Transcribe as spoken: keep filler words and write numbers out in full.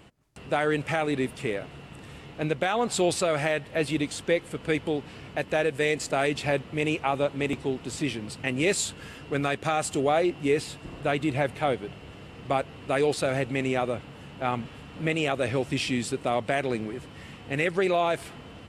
They are in palliative care. And the balance also had, as you'd expect for people at that advanced stage, had many other medical decisions. And yes, when they passed away, yes, they did have COVID, but they also had many other, um, many other health issues that they were battling with. And every life